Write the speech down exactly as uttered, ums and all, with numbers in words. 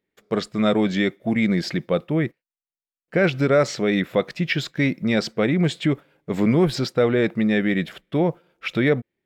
в простонародье куриной слепотой, каждый раз своей фактической неоспоримостью вновь заставляет меня верить в то, что я